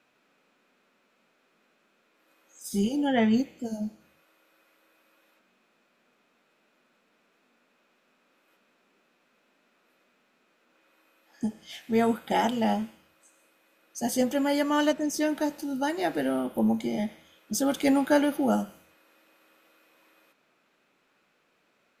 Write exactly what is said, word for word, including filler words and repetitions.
Sí, no la he visto. Voy a buscarla. O sea, siempre me ha llamado la atención Castlevania, pero como que no sé por qué nunca lo he jugado.